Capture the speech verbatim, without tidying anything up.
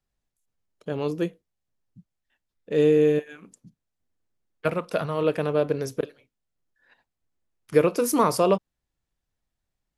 فاهم قصدي؟ إيه. جربت، انا اقول لك انا بقى بالنسبه لي مين. جربت تسمع أصالة؟